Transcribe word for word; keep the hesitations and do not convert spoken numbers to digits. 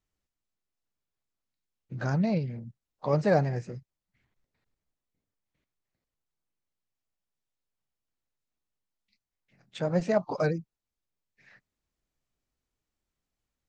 गाने? कौन से गाने वैसे? अच्छा, वैसे आपको अरे